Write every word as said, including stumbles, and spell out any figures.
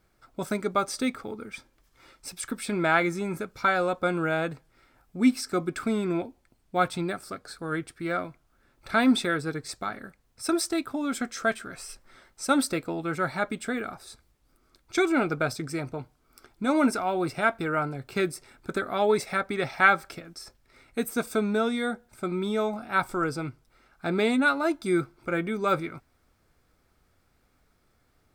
Well, think about stakeholders. Subscription magazines that pile up unread. Weeks go between w- watching Netflix or H B O. Timeshares that expire. Some stakeholders are treacherous. Some stakeholders are happy trade-offs. Children are the best example. No one is always happy around their kids, but they're always happy to have kids. It's the familiar, familial aphorism. I may not like you, but I do love you.